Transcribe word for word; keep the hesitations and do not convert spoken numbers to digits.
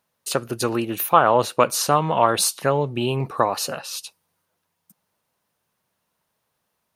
Most of the deleted files, but some are still being processed.